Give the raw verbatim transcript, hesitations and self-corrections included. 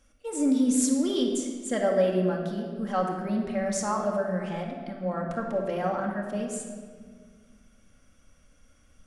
"Isn't he sweet?" said a lady monkey who held a green parasol over her head and wore a purple veil on her face.